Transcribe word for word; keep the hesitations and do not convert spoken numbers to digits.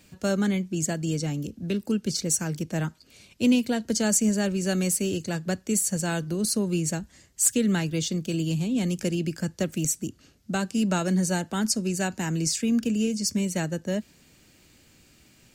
Permanent visa दिए जाएंगे, बिल्कुल पिछले साल की तरह। इन एक लाख पचासी हजार वीज़ा में से एक लाख बत्तीस हजार दो सौ वीज़ा स्किल्ड माइग्रेशन के लिए हैं, यानी करीब इकहत्तर फीसदी। बाकी बावन हजार पाँच सौ वीज़ा फैमिली स्ट्रीम के लिए, जिसमें ज्यादातर